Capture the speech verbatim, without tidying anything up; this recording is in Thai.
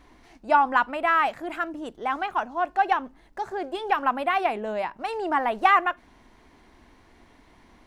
ยอมรับไม่ได้คือทำผิดแล้วไม่ขอโทษก็ยอมก็คือยิ่งยอมรับไม่ได้ใหญ่เลยอ่ะไม่มีมารยาทมาก